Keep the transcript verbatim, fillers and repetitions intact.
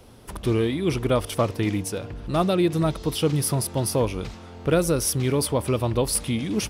który już gra w czwartej lidze. Nadal jednak potrzebni są sponsorzy. Prezes Mirosław Lewandowski już